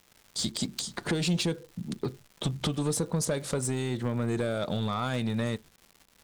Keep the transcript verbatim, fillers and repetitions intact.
que, que, que hoje em dia tudo você consegue fazer de uma maneira online, né?